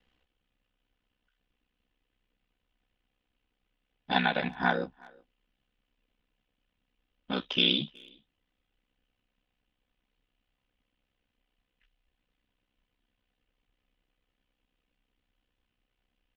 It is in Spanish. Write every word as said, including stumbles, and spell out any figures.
Anaranjado. Ok.